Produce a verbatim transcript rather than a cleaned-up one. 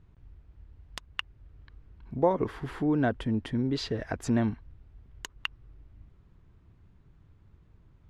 Bɔɔlo fufuo na tuntum bi hyɛ atena mu.